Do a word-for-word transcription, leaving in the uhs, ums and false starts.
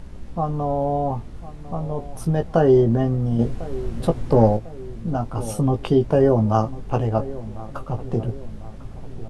あのーあの、冷たい麺に、ちょっと、なんか酢の効いたようなタレがかかってる